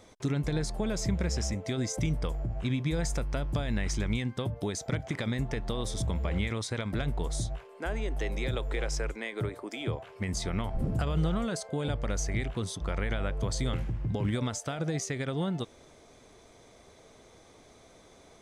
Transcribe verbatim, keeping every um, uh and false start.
Durante la escuela siempre se sintió distinto y vivió esta etapa en aislamiento, pues prácticamente todos sus compañeros eran blancos. Nadie entendía lo que era ser negro y judío, mencionó. Abandonó la escuela para seguir con su carrera de actuación. Volvió más tarde y se graduó en